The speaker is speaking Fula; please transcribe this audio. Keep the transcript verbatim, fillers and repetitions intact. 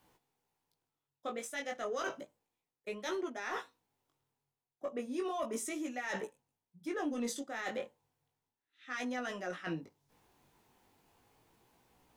ko ɓe sagata worɓe ɓe ngannduɗaa ko ɓe yimooɓe sehilaaɓe gila ngoni sukaaɓe haa ñalal ngal hannde.